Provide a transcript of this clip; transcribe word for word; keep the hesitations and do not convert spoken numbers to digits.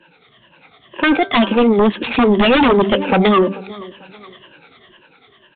Further targeting most from very limited for now.